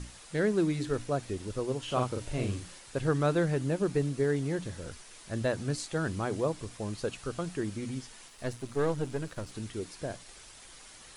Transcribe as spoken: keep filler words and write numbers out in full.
Mary Louise reflected with a little shock of pain that her mother had never been very near to her, and that Miss Stern might well perform such perfunctory duties as the girl had been accustomed to expect.